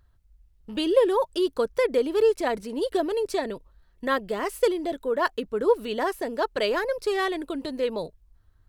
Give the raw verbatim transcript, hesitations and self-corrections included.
బిల్లులో ఈ కొత్త డెలివరీ ఛార్జీని గమనించాను. నా గ్యాస్ సిలిండర్ కూడా ఇప్పుడు విలాసంగా ప్రయాణం చేయాలనుకుంటుందేమో!